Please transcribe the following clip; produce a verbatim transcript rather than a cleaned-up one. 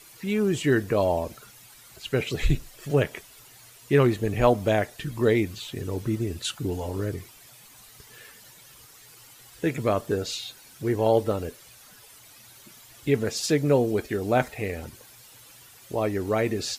fuse your dog, especially Flick. You know, he's been held back two grades in obedience school already. Think about this. We've all done it. Give a signal with your left hand while your right is